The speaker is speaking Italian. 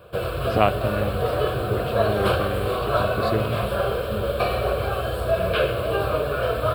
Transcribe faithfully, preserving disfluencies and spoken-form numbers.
Esattamente, poi c'è che confusione.